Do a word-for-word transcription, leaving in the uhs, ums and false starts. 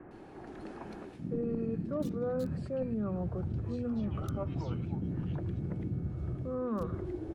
えーと、ブラックキャニオンはこっちの方か。うん。